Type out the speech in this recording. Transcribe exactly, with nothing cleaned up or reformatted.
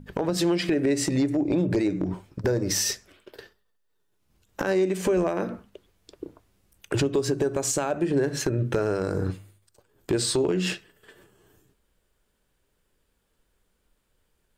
Mas vocês vão escrever esse livro em grego. Dane-se. Aí ele foi lá, juntou setenta sábios, né? setenta pessoas.